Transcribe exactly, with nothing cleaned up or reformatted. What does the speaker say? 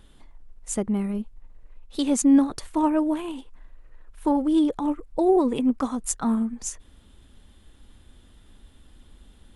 said Mary. "He is not far away, for we are all in God's arms."